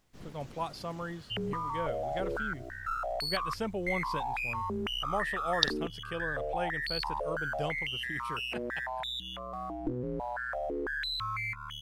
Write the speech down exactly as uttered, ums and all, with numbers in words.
Click on plot summaries. Here we go. We got a few. We've got the simple one sentence one. A martial artist hunts a killer in a plague infested urban dump of the future.